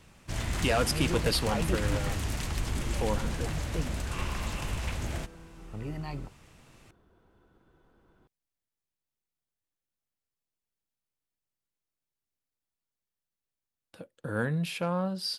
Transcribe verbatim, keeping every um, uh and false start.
Yeah, let's keep with this one for uh, four hundred. The Earnshaws?